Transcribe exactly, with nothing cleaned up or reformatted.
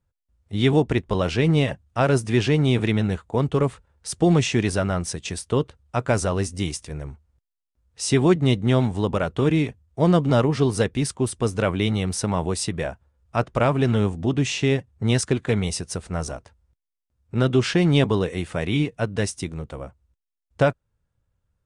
Его предположение о раздвижении временных контуров с помощью резонанса частот оказалось действенным. Сегодня днем в лаборатории он обнаружил записку с поздравлением самого себя, отправленную в будущее несколько месяцев назад. На душе не было эйфории от достигнутого. Так